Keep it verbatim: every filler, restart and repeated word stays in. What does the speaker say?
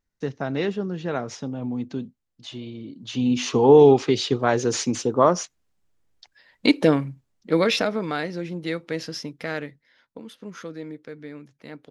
Sertanejo no geral, você não é muito de, de ir em show, festivais assim, você gosta? Então, eu gostava mais, hoje em dia eu penso assim, cara, vamos para um show de M P B onde tem a